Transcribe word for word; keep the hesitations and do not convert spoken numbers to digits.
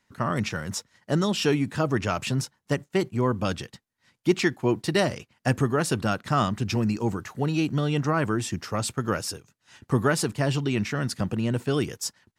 car insurance, and they'll show you coverage options that fit your budget. Get your quote today at Progressive dot com to join the over twenty-eight million drivers who trust Progressive. Progressive Casualty Insurance Company and Affiliates.